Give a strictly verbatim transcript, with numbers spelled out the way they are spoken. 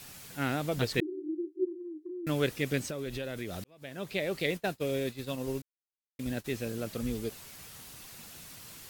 Ah, vabbè, se... no, perché pensavo che già era arrivato. Va bene, ok, ok, intanto eh, ci sono loro in attesa dell'altro amico che...